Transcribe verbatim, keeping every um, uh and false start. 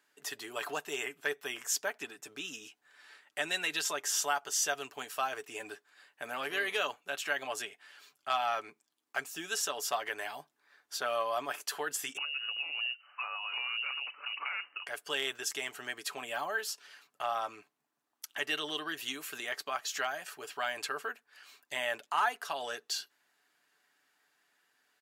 to do, like what they that they expected it to be, and then they just like slap a seven point five at the end, and they're like, there you go, that's Dragon Ball Z. Um, I'm through the Cell Saga now, so I'm like towards the. I've played this game for maybe twenty hours. Um, I did a little review for the Xbox Drive with Ryan Turford, and I call it